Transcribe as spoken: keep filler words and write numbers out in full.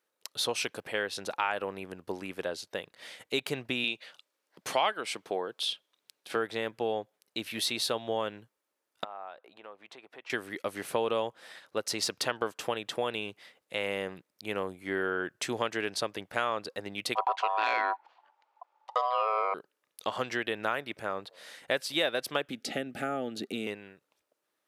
social comparisons, I don't even believe it as a thing. It can be progress reports. For example, if you see someone, uh, you know, if you take a picture of your, of your photo, let's say September of twenty twenty, and, you know, you're two hundred and something pounds, and then you take a picture of one hundred ninety pounds, that's, yeah, that's might be ten pounds in